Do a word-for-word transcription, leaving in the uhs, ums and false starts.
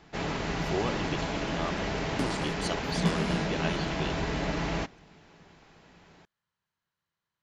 Vor Inbetriebnahme muss die Zapfsäule geeicht werden.